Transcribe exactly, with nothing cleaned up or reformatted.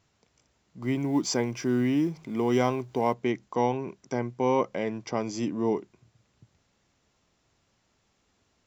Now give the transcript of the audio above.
Greenwood Sanctuary Loyang Tua Pek Kong Temple and Transit Road